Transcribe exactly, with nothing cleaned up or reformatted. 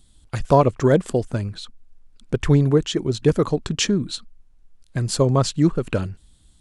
I thought of dreadful things, between which it was difficult to choose, and so must you have done.